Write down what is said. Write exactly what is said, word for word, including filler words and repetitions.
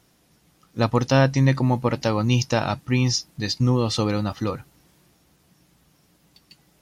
La portada tiene como protagonista a Prince desnudo sobre una flor.